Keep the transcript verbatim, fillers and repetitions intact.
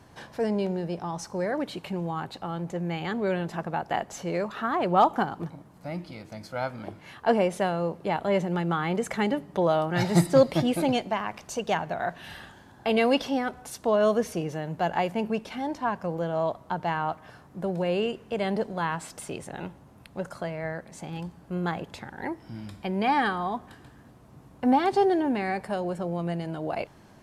for the new movie All Square, which you can watch on demand. We're going to talk about that too. Hi, welcome. Thank you. Thanks for having me. Okay, so yeah, like I said, my mind is kind of blown. I'm just still piecing it back together. I know we can't spoil the season, but I think we can talk a little about the way it ended last season with Claire saying, my turn. Mm. And now, imagine an America with a woman in the White.